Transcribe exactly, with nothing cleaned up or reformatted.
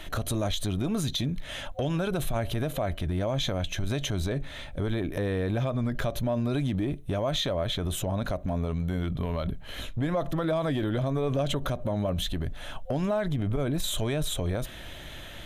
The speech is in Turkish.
katılaştırdığımız için onları da fark ede fark ede yavaş yavaş çöze çöze böyle e, lahananın katmanları gibi yavaş yavaş ya da soğanı katmanları mı deniyordu normalde. Benim aklıma lahana geliyor. Lahanada daha çok katman varmış gibi. Onlar gibi böyle soya soya